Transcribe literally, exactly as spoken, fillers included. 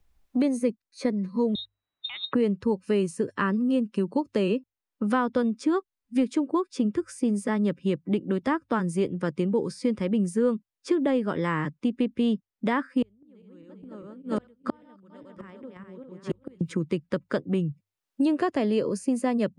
Biên dịch Trần Hùng. Quyền thuộc về dự án nghiên cứu quốc tế. Vào tuần trước, việc Trung Quốc chính thức xin gia nhập Hiệp định Đối tác Toàn diện và Tiến bộ Xuyên Thái Bình Dương, trước đây gọi là T P P, đã khiến nhiều người bất ngờ, ngờ coi là một động thái đổi mới của chính quyền Chủ tịch Tập Cận Bình. Nhưng các tài liệu xin gia nhập